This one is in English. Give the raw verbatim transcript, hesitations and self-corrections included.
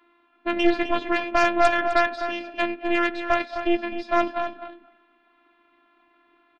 The music was written by Leonard Bernstein and lyrics by Stephen Sondheim.